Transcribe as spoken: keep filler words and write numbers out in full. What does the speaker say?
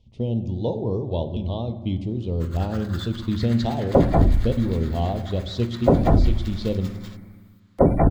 Trend lower while lean hog futures are a dime to sixty cents higher. February hogs up sixty to sixty-seven.